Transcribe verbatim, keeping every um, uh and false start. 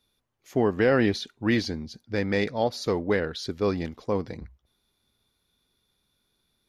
For various reasons they may also wear civilian clothing.